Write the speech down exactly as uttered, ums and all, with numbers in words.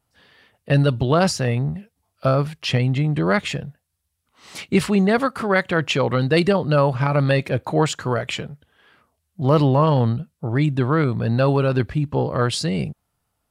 and the blessing of changing direction. If we never correct our children, they don't know how to make a course correction, let alone read the room and know what other people are seeing.